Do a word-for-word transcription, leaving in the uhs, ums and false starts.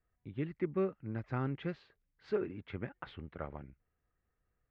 ییلہِ تہِ بہٕ نژان چھَس سٲری چھِ مےٚ اَسُن تراوان۔